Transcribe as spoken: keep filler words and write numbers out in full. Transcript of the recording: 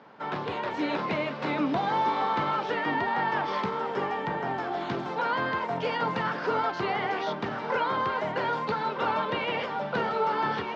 Теперь ты можешь, свой скилл захочешь, просто словами была.